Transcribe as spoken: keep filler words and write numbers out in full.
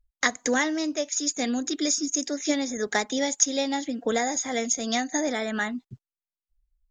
Actualmente existen múltiples instituciones educativas chilenas vinculadas a la enseñanza del alemán.